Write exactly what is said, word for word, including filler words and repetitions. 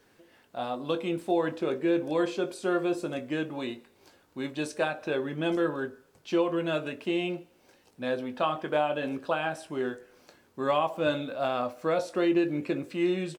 Uh, looking forward to a good worship service and a good week. We've just got to remember we're children of the King, and as we talked about in class, we're we're often uh, frustrated and confused